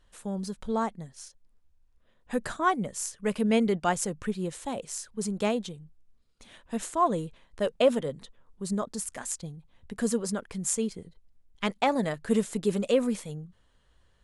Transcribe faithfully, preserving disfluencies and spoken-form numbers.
forms of politeness. Her kindness, recommended by so pretty a face, was engaging. Her folly, though evident, was not disgusting, because it was not conceited, and Elinor could have forgiven everything